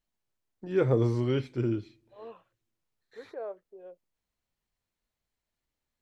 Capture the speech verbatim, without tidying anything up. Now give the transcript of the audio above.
Ja, das ist richtig. Oh, Glück gehabt hier.